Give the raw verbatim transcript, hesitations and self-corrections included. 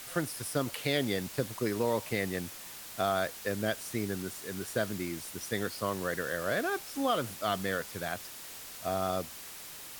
reference to some canyon, typically Laurel Canyon, uh, and that scene in this in the seventies, the singer-songwriter era, and that's a lot of uh, merit to that. Uh,